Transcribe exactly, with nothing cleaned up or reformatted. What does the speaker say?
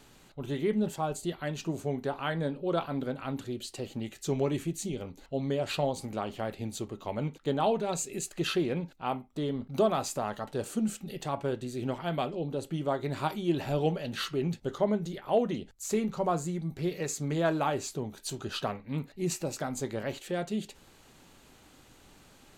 und gegebenenfalls die Einstufung der einen oder anderen Antriebstechnik zu modifizieren, um mehr Chancengleichheit hinzubekommen. Genau das ist geschehen ab dem Donnerstag, ab der fünften Etappe, die sich noch einmal um das Biwak in Ha'il herum entspinnt, bekommen die Audi zehn Komma sieben P S mehr Leistung zugestanden. Ist das Ganze gerechtfertigt?